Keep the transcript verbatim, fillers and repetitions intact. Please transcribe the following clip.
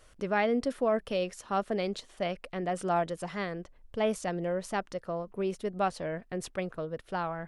Divide into four cakes half an inch thick and as large as a hand. Place them in a receptacle greased with butter and sprinkled with flour.